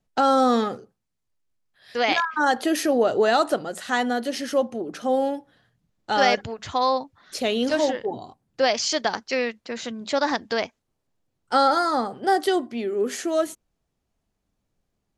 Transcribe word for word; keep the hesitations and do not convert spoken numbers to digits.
嗯，对那就是我我要怎么猜呢？就是说补充，呃，对，补充前因就是后果。对，是的，就是就是你说的很对。嗯嗯，那就比如说。